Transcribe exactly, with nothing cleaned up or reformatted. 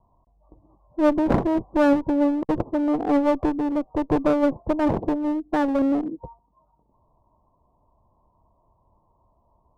Leadership was the youngest woman ever to be elected to the Western Australian Parliament.